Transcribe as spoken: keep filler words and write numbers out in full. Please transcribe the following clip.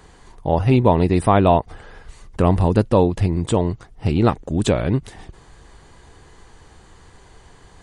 我希望你哋快樂。特朗普得到聽眾起立鼓掌。